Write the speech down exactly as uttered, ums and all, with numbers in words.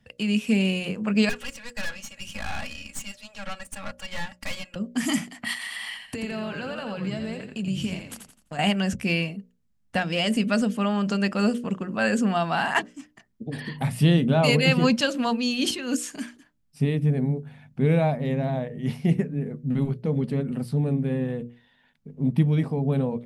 Y dije, porque yo al principio que la vi sí dije, ay, si es bien llorón este vato ya cayendo. Pero luego la volví a ver y dije, bueno, es que también sí pasó por un montón de cosas por culpa de su mamá. Así, claro, porque Tiene sí, muchos mommy issues. sí, tiene mu- pero era, era, me gustó mucho el resumen de, un tipo dijo, bueno,